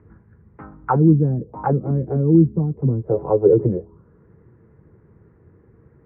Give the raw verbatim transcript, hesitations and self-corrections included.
I was at, I, I, I always thought to myself, I was like, okay,